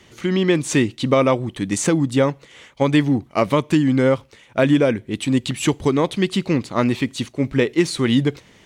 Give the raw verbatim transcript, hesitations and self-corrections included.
Fluminense qui barre la route des Saoudiens. Rendez-vous à vingt et une heures. Al Hilal est une équipe surprenante mais qui compte un effectif complet et solide.